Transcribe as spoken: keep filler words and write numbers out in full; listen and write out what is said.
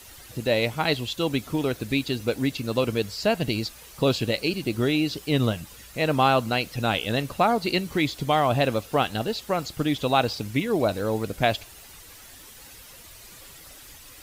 today. Highs will still be cooler at the beaches, but reaching the low to mid-seventies, closer to eighty degrees inland. And a mild night tonight. And then clouds increase tomorrow ahead of a front. Now, this front's produced a lot of severe weather over the past